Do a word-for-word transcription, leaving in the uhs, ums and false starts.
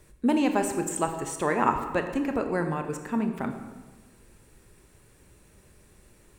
Many of us would slough this story off, but think about where Maud was coming from.